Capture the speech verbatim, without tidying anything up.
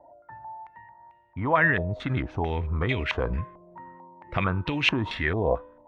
一万人心里说没有神，他们都是邪恶，